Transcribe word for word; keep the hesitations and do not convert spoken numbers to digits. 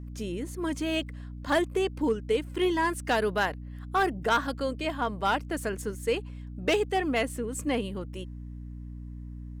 چیز مجھے ایک پھلتے پھولتے فری لانس کاروبار اور گاہکوں کے ہموار تسلسل سے بہتر محسوس نہیں ہوتی۔